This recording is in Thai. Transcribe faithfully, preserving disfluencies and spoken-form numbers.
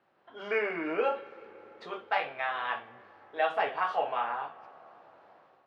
หรือชุดแต่งงานแล้วใส่ผ้าขาวม้า